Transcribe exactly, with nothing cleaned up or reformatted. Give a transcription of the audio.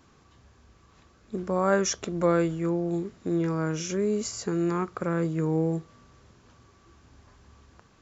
баюшки баю не ложися на краю